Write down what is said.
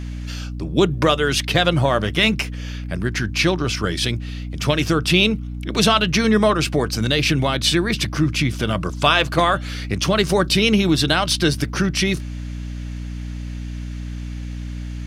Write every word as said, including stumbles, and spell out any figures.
The Wood brothers, Kevin Harvick, Incorporated, and Richard Childress Racing. In twenty thirteen, it was on to Junior Motorsports in the Nationwide Series to crew chief the number five car. In twenty fourteen, he was announced as the crew chief